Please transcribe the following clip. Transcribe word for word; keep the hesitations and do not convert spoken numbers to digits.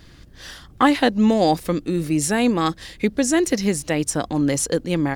I heard more from Uwe Zehmer, who presented his data on this at the American